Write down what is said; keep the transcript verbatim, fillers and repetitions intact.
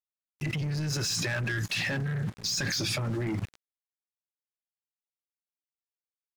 It uses a standard tenor saxophone reed.